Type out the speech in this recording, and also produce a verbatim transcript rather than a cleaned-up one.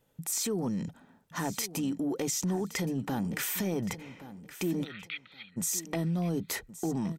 hat die U S-Notenbank Fed den Zins erneut um